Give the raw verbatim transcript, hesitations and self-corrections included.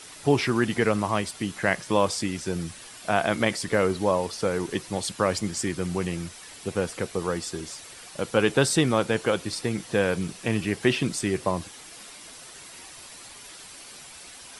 Porsche really good on the high-speed tracks last season uh, at Mexico as well, so it's not surprising to see them winning the first couple of races. Uh, but it does seem like they've got a distinct um, energy efficiency advantage.